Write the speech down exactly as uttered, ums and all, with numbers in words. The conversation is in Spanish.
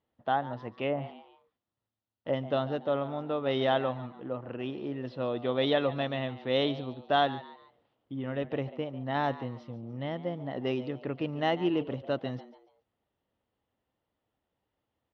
tal, no sé qué. Entonces todo el mundo veía los, los reels o yo veía los memes en Facebook, tal. Y yo no le presté nada atención, nada, nada. Yo creo que nadie le prestó atención.